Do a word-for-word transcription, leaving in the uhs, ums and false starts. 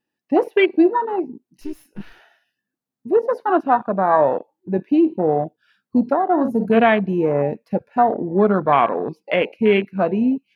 This week we want to just we just want to talk about the people who thought it was a good idea to pelt water bottles at Kid Cudi